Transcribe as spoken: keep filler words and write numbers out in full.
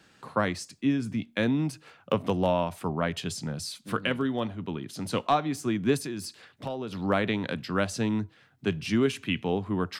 Christ is the end of the law for righteousness for mm-hmm. everyone who believes. And so obviously this is, Paul is writing addressing the Jewish people who were